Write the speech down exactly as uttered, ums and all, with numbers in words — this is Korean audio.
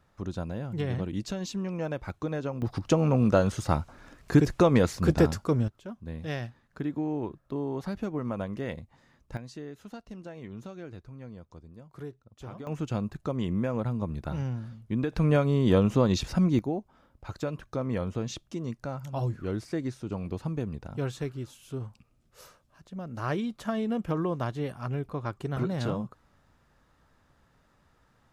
부르잖아요. 예. 바로 이천십육 년에 박근혜 정부 국정농단 수사 그, 그 특검이었습니다. 그때 특검이었죠. 네. 예. 그리고 또 살펴볼 만한 게 당시에 수사팀장이 윤석열 대통령이었거든요. 그랬죠. 박영수 전 특검이 임명을 한 겁니다. 음. 윤 대통령이 연수원 이십삼 기고 박 전 특검이 연수원 십 기니까 한 어휴. 십삼 기수 정도 선배입니다. 십삼 기수. 하지만 나이 차이는 별로 나지 않을 것 같긴 하네요. 그렇죠.